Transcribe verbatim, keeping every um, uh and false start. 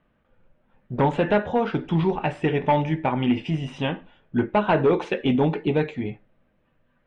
Dans cette approche toujours assez répandue parmi les physiciens, le paradoxe est donc évacué.